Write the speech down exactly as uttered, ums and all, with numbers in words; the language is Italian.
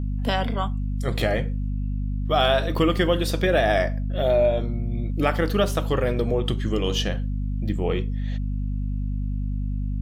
terra. Ok. Beh, quello che voglio sapere è ehm, la creatura sta correndo molto più veloce di voi.